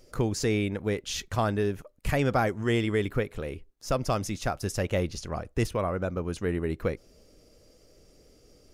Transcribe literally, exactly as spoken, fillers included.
cool scene which kind of came about really, really quickly. Sometimes these chapters take ages to write. This one I remember was really, really quick.